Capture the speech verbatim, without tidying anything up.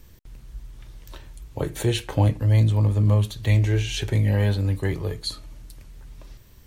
Whitefish Point remains one of the most dangerous shipping areas in the Great Lakes.